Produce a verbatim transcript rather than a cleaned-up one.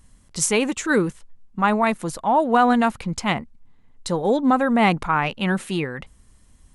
To say the truth, my wife was all well enough content, till old Mother Magpie interfered.